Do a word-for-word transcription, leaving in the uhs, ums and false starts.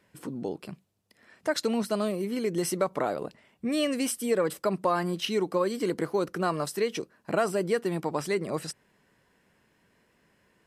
футболке. Так что мы установили для себя правило – не инвестировать в компании, чьи руководители приходят к нам навстречу разодетыми по последней офис.